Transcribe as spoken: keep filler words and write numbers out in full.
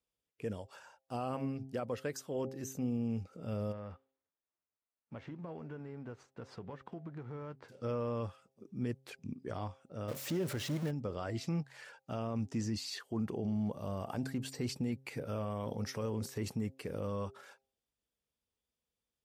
Genau. Ähm, ja, Bosch Rexroth ist ein äh, Maschinenbauunternehmen, das, das zur Bosch-Gruppe gehört, äh, mit ja äh, vielen verschiedenen Bereichen, äh, die sich rund um äh, Antriebstechnik äh, und Steuerungstechnik äh,